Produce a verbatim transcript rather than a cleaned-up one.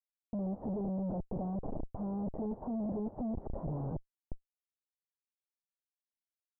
내 속에 있는 것들아 다 그 성으로 성숙하라.